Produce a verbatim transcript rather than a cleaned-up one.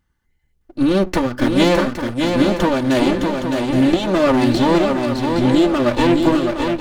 mto wa Kagera, mto wa Nile, mlima wa Rwenzori, mlima wa Elgon,